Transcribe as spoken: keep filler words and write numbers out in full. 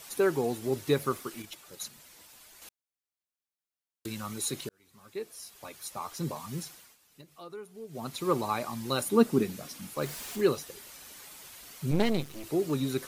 their goals will differ for each person. Lean on the securities markets, like stocks and bonds, and others will want to rely on less liquid investments, like real estate. Many people will use a